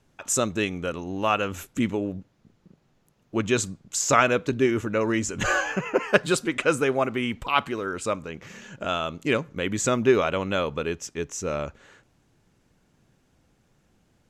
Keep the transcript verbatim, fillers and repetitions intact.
something that a lot of people would just sign up to do for no reason, just because they want to be popular or something. Um, you know, maybe some do, I don't know, but it's, it's, uh,